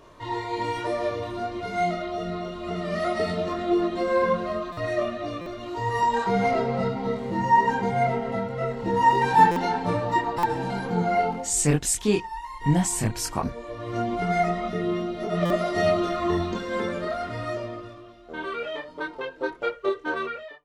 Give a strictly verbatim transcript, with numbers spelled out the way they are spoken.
Srpski na srpskom.